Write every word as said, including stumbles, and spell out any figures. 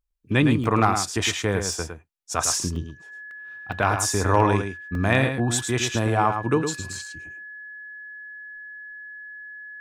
Není pro nás těžké se zasnít a dát si roli mé úspěšné já v budoucnosti.